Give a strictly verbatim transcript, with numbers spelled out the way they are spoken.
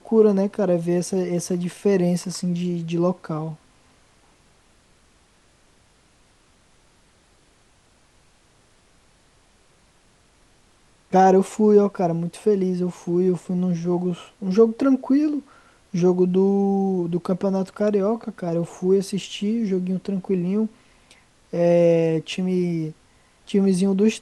Cura, né, cara, ver essa, essa diferença, assim, de, de local. Cara, eu fui, ó, cara, muito feliz. Eu fui, eu fui num jogo, um jogo tranquilo, jogo do, do Campeonato Carioca, cara. Eu fui assistir, joguinho tranquilinho. É, time, timezinho do